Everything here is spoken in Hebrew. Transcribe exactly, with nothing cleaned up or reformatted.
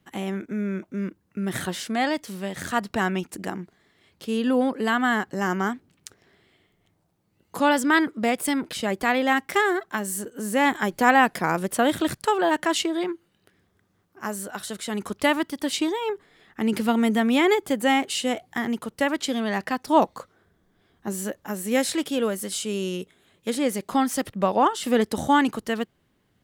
מחשמלת וחד פעמית גם. כאילו, למה, למה? כל הזמן, בעצם, כשהייתה לי להקה, אז זה הייתה להקה, וצריך לכתוב ללהקה שירים. אז עכשיו, כשאני כותבת את השירים, אני כבר מדמיינת את זה שאני כותבת שירים ללהקת רוק. אז, אז יש לי כאילו איזושהי, יש לי איזה קונספט בראש, ולתוכו אני כותבת